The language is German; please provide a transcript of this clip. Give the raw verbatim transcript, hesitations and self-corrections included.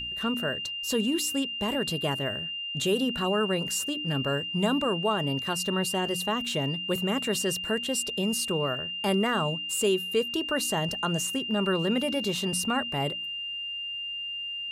comfort, so you sleep better together. J D Power ranks Sleep Number number one in customer satisfaction with mattresses purchased in-store. And now, save fifty percent on the Sleep Number Limited Edition Smart Bed